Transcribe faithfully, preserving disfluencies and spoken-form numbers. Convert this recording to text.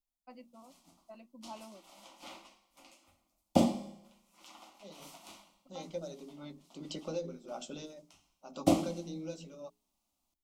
যেত তাহলে খুব ভালো হতো। হ্যাঁ একেবারে তুমি তুমি ঠিক কথাই বলেছো। আসলে তখনকার যে দিনগুলো ছিল